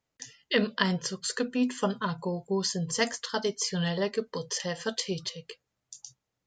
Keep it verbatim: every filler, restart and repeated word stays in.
Im Einzugsgebiet von Agogo sind sechs traditionelle Geburtshelfer tätig.